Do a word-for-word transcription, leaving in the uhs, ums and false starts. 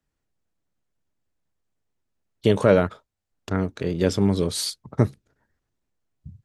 ¿Quién juega? Ah, ok, ya somos dos.